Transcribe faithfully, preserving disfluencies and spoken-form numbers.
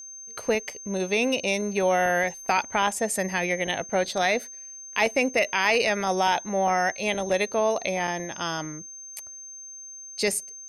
quick moving in your thought process and how you're going to approach life. I think that I am a lot more analytical and um, just